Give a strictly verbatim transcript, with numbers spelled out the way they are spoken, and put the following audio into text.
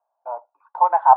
เอ่อโทษนะครับ